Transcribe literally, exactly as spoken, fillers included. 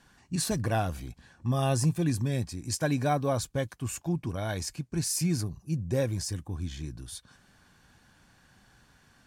Isso é grave, mas infelizmente está ligado a aspectos culturais que precisam e devem ser corrigidos.